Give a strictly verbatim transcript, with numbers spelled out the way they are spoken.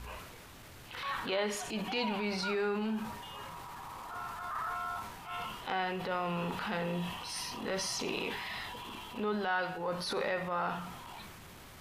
Yes, it did resume, and um can let's see, no lag whatsoever.